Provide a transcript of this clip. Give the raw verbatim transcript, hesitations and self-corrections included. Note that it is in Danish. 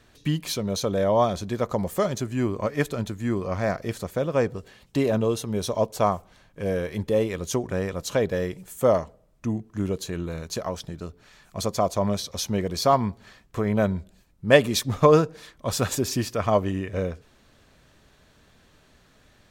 Speak, som jeg så laver, altså det, der kommer før interviewet og efter interviewet og her efter falderebet, det er noget, som jeg så optager øh, en dag eller to dage eller tre dage, før du lytter til, øh, til afsnittet. Og så tager Thomas og smækker det sammen på en eller anden magisk måde, og så til sidst, der har vi... Øh,